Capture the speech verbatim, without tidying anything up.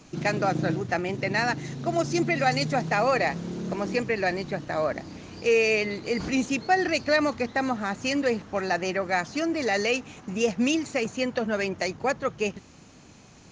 absolutamente nada, como siempre lo han hecho hasta ahora, como siempre lo han hecho hasta ahora. El, el principal reclamo que estamos haciendo es por la derogación de la ley diez mil seiscientos noventa y cuatro, que es